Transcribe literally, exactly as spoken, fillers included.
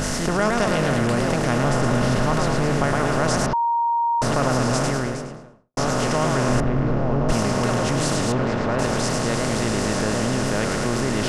Throughout that interview, I think I must have been intoxicated by her presence, subtle and mysterious, stronger than the juice of l'eau. Les États-Unis de faire exploser les